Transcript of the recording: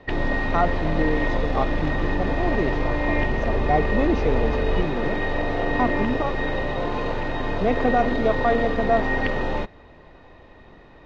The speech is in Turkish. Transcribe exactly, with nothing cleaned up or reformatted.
her türlü işte aktivite falan orada yaşamak lazım mesela. Belki böyle şeyler olacak, bilmiyorum. Her türlü ne kadar yapay, ne kadar